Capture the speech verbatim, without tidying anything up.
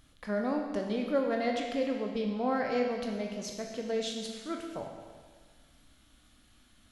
Colonel, the Negro, when educated, will be more able to make his speculations fruitful.